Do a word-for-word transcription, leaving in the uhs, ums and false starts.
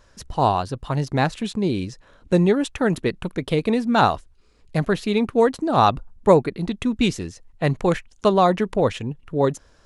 His paws upon his master's knees, the nearest turnspit took the cake in his mouth, and proceeding towards Nob, broke it into two pieces, and pushed the larger portion towards